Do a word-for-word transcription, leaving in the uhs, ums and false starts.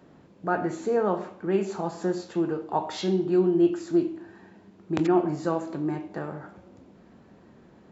but the sale of racehorses through the auction due next week may not resolve the matter